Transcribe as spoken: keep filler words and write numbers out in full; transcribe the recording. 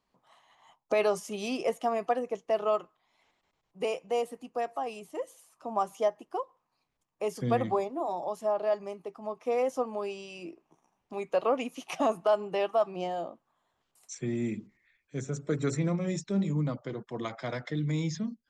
Pero sí, es que a mí me parece que el terror de, de ese tipo de países, como asiático, es súper Sí, bueno. O sea, realmente como que son muy, muy terroríficas, dan de verdad miedo. sí. Esas, pues yo sí no me he visto ni una, pero por la cara que él me hizo.